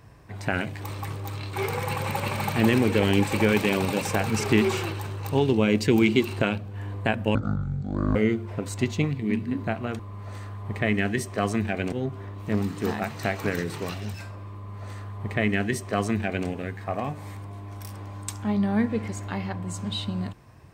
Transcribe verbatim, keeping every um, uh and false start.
tack, and then we're going to go down with a satin stitch all the way till we hit the, that bottom row of stitching. We hit that level. Okay, now this doesn't have an auto, then we'll do a back tack there as well. Okay, now this doesn't have an auto cut off. I know, because I have this machine at